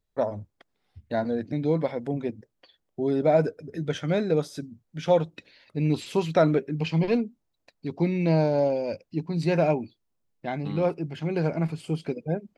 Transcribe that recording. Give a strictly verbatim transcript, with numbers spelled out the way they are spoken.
طبعا. يعني الاتنين دول بحبهم جدا. وبقى د- البشاميل بس بشرط ان الصوص بتاع الب- البشاميل يكون آه، يكون زياده قوي. يعني اللي هو مم. البشاميل غرقانه في الصوص كده، فاهم؟